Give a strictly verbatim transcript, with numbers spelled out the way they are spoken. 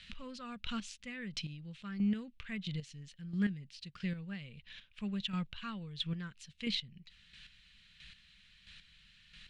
Suppose our posterity will find no prejudices and limits to clear away, for which our powers were not sufficient.